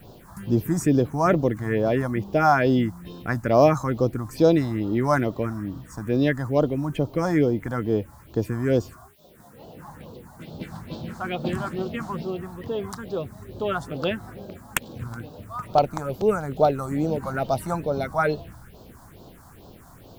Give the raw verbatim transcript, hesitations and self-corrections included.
difícil de jugar porque hay amistad, hay, hay trabajo, hay construcción y, y bueno, con, se tenía que jugar con muchos códigos y creo que, que se vio eso. Saca Federal el primer tiempo, segundo tiempo ustedes, muchachos, toda la suerte, ¿eh? Partido de fútbol en el cual lo vivimos con la pasión con la cual